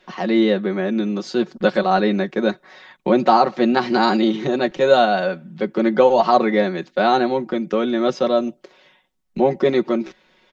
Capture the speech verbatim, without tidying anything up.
حاليا بما ان الصيف داخل علينا كده، وانت عارف ان احنا يعني هنا كده بيكون الجو حر جامد، فيعني ممكن تقول لي مثلا ممكن يكون